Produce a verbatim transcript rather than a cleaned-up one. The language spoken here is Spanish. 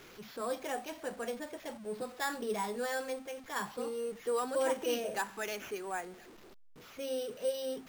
y creo que fue por eso que se puso tan viral nuevamente el caso. Sí, tuvo muchas porque, críticas por eso igual. Sí, y